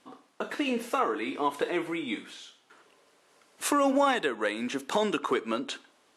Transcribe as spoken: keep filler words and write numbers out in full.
are cleaned thoroughly after every use. For a wider range of pond equipment,